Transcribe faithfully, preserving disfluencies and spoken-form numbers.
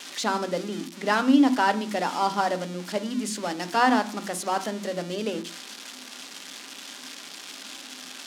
ಕ್ಷಾಮದಲ್ಲಿ ಗ್ರಾಮೀಣ ಕಾರ್ಮಿಕರ ಆಹಾರವನ್ನು ಖರೀದಿಸುವ ನಕಾರಾತ್ಮಕ ಸ್ವಾತಂತ್ರ್ಯದ ಮೇಲೆ